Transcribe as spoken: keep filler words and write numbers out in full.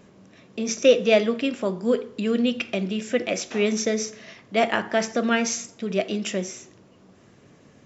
Instead they are looking for good unique and different experiences that are customised to their interests